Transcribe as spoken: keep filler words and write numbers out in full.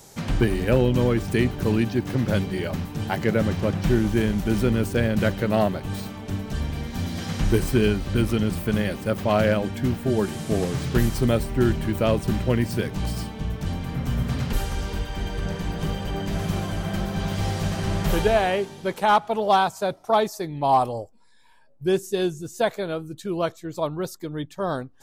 The Illinois State Collegiate Compendium, academic lectures in business and economics. This is Business Finance F I L two forty for spring semester two thousand twenty-six. Today, the capital asset pricing model. This is the second of the two lectures on risk and return.